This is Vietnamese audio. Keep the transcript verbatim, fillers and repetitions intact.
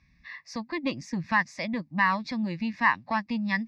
Số quyết định xử phạt sẽ được báo cho người vi phạm qua tin nhắn